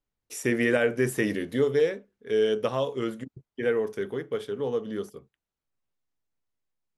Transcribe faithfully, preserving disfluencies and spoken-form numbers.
seviyelerde seyrediyor ve e, daha özgün fikirler ortaya koyup başarılı olabiliyorsun.